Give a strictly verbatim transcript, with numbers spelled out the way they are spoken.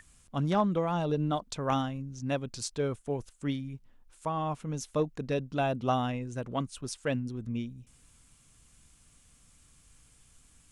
On yonder island not to rise, never to stir forth free, far from his folk a dead lad lies, that once was friends with me.